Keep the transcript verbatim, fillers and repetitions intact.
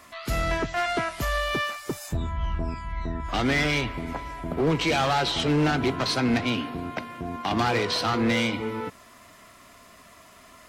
हमें ऊंची आवाज सुनना भी पसंद नहीं। हमारे सामने